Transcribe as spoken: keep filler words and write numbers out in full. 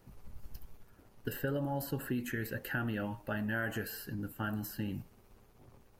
The film also features a cameo by Nargis in the final scene.